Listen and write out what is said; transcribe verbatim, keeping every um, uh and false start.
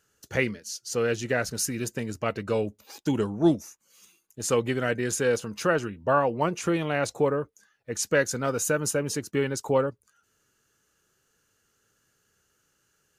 payments. So as you guys can see, this thing is about to go through the roof. And so give you an idea, it says from Treasury, borrowed one trillion dollars last quarter, expects another seven hundred seventy-six billion dollars this quarter.